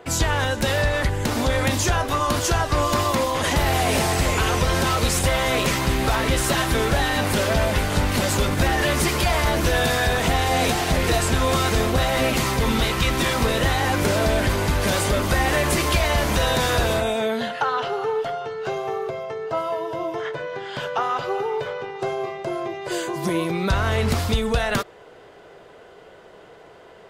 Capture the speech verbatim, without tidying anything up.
each other, we're in trouble, trouble. Hey, I will always stay by your side forever, 'cause we're better together. Hey, there's no other way, we'll make it through whatever, 'cause we're better together. Oh, oh, oh. Remind me when I'm